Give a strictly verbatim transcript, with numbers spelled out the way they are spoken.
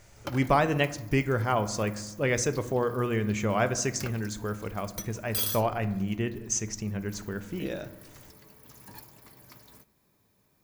we buy the next bigger house. Like like I said before earlier in the show, I have a sixteen hundred square foot house because I thought I needed sixteen hundred square feet. Yeah.